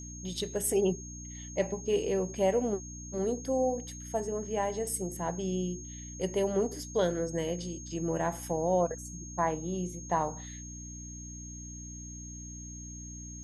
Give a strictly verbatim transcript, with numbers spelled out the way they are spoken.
De tipo assim, é porque eu quero mu- muito, tipo, fazer uma viagem assim, sabe? E eu tenho muitos planos, né, de, de morar fora, assim, do país e tal.